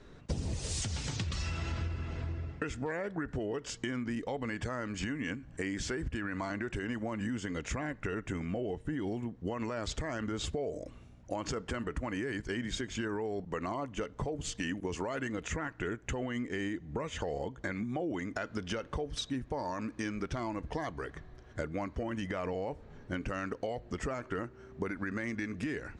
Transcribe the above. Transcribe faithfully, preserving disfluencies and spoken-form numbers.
Chris Bragg reports in the Albany Times-Union, a safety reminder to anyone using a tractor to mow a field one last time this fall. On September twenty-eighth, eighty-six-year-old Bernard Jutkowski was riding a tractor towing a brush hog and mowing at the Jutkowski farm in the town of Claverick. At one point, he got off and turned off the tractor, but it remained in gear.